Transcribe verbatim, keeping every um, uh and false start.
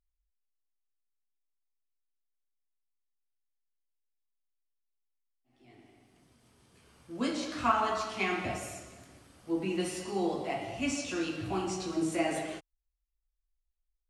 Which college campus will be the school that history points to and says,